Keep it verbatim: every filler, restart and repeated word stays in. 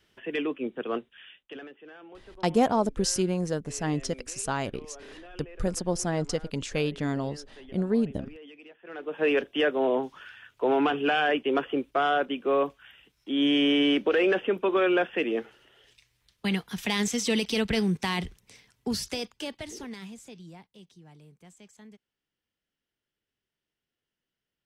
I get all the proceedings of the scientific societies, the principal scientific and trade journals, and read them. Bueno, a Frances yo le quiero preguntar, ¿usted qué personaje sería equivalente a Sex and the